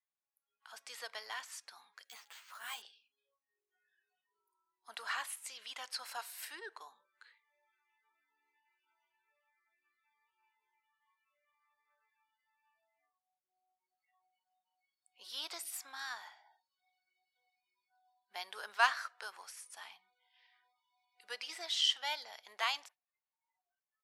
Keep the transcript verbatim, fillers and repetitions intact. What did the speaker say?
aus dieser Belastung ist frei und du hast sie wieder zur Verfügung. Jedes Mal, wenn du im Wachbewusstsein über diese Schwelle in dein